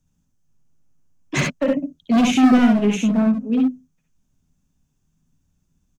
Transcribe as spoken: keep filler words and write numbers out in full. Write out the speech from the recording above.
Les chewing-gums, les chewing-gums, oui.